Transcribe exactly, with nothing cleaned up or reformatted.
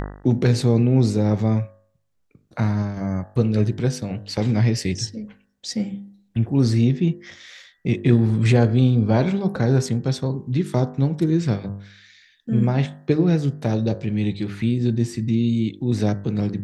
o pessoal não usava a panela de pressão, sabe, na receita. Sim, sim. Inclusive, e- eu já vi em vários locais assim, o pessoal de fato não utilizava. Mas Hum. pelo resultado da primeira que eu fiz, eu decidi usar a panela de